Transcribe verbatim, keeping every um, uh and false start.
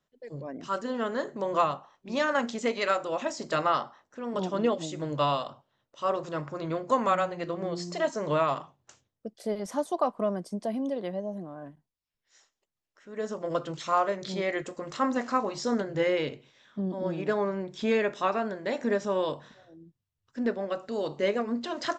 해야 될 거 어, 아니야. 받으면은 뭔가 미안한 기색이라도 할 수 있잖아. 그런 거 어, 전혀 없이 어. 뭔가 바로 그냥 본인 용건 말하는 게 너무 음, 스트레스인 거야. 그치. 사수가 그러면 진짜 힘들지, 회사 생활. 그래서 뭔가 좀 다른 음, 기회를 조금 탐색하고 있었는데, 음, 어, 음. 이런 기회를 받았는데, 그래서, 음. 근데 뭔가 또 내가 엄청